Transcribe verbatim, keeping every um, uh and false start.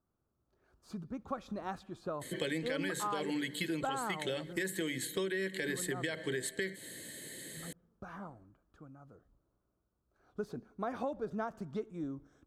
Pălinca nu este doar un lichid într-o sticlă, este o istorie care se bea cu respect. Listen, my hope is not to get you